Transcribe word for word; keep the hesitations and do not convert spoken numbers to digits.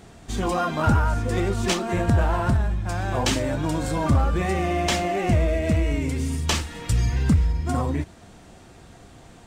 Deixa eu amar, deixa eu tentar, ao menos uma vez. Não me